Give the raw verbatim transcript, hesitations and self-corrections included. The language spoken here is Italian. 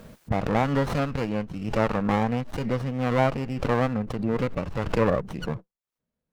Parlando sempre di antichità romane, c'è da segnalare il ritrovamento di un reperto archeologico.